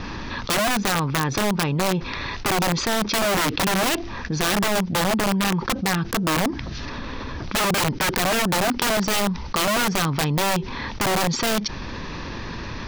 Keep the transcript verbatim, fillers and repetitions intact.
có mưa rào và dông vài nơi, tầm nhìn xa trên mười ki lô mét, gió đông đến đông nam cấp ba, cấp bốn. Vùng biển từ Cà Mau đến Kiên Giang có mưa rào vài nơi, tầm nhìn xa